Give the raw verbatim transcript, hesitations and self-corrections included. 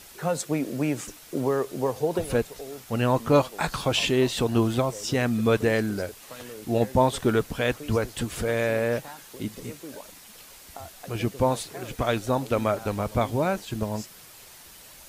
En fait, on est encore accroché sur nos anciens modèles où on pense que le prêtre doit tout faire. Et, et, moi, je pense, par exemple, dans ma, dans ma paroisse, je me rends